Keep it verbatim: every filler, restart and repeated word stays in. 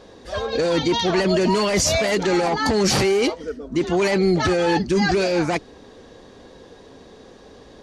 euh, des problèmes de non-respect de leur congé, des problèmes de double vacances.